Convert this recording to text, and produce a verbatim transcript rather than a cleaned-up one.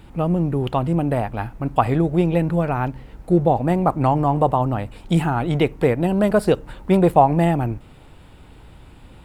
แล้วมึงดูตอนที่มันแดกละมันปล่อยให้ลูกวิ่งเล่นทั่วร้านกูบอกแม่งแบบน้องๆเบาๆหน่อยอีหาอีเด็กเปรตแม่งก็เสือกวิ่งไปฟ้องแม่มัน